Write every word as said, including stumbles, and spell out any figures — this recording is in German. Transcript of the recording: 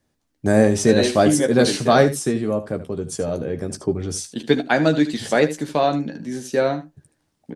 Nee, ich sehe in der Äh, viel Schweiz, mehr in der Potenzial. Schweiz sehe ich überhaupt kein Potenzial, ey. Ganz komisches. Ich bin einmal durch die Schweiz gefahren dieses Jahr